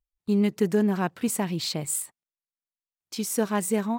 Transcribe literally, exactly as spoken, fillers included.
il ne te donnera plus sa richesse. Tu seras errant